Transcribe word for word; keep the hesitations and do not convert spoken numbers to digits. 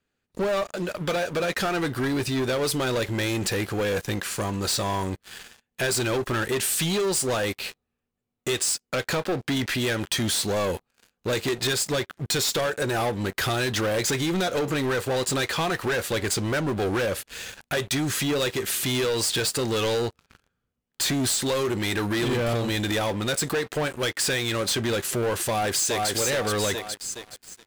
Well, but I but I kind of agree with you. That was my like main takeaway, I think, from the song as an opener. It feels like it's a couple B P M too slow. Like it just like to start an album, it kind of drags. Like even that opening riff, while it's an iconic riff, like it's a memorable riff, I do feel like it feels just a little too slow to me to really yeah. pull me into the album. And that's a great point, like saying, you know, it should be like four, five, six, five, whatever. Six, like six, six, six.